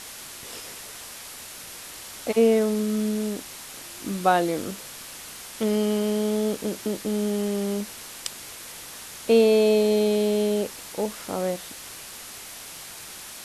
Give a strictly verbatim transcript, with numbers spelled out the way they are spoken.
Em, vale. Mm, mm, mm, mm. Eh, uf, a ver.